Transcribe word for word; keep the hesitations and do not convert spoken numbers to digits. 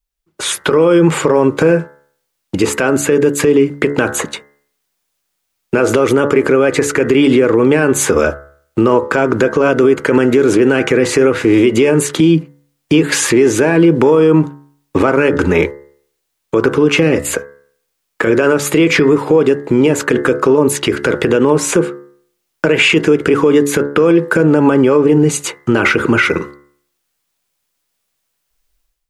Строим фронта. Дистанция до цели пятнадцать. Нас должна прикрывать эскадрилья Румянцева, но, как докладывает командир звена кирасиров Введенский, их связали боем варегны. Вот и получается, когда навстречу выходят несколько клонских торпедоносцев, рассчитывать приходится только на маневренность наших машин.